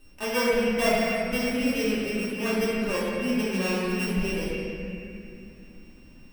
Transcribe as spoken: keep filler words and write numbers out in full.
I will confess, this meeting is more difficult even than anticipated.